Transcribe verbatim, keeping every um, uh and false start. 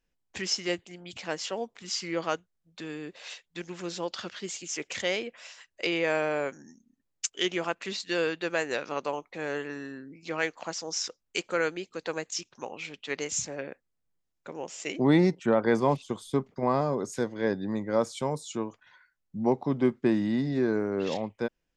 plus il y a de l'immigration, plus il y aura de, de nouvelles entreprises qui se créent et euh, il y aura plus de, de manœuvres. Donc, euh, il y aura une croissance économique automatiquement. Je te laisse euh, commencer. Oui, tu as raison sur ce point. C'est vrai, l'immigration sur beaucoup de pays euh, en termes